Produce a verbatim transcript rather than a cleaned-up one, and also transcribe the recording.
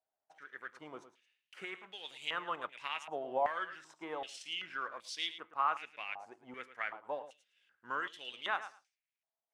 if our team was capable of handling a possible large-scale seizure of safe deposit boxes at U S private vaults. Murray told him yes.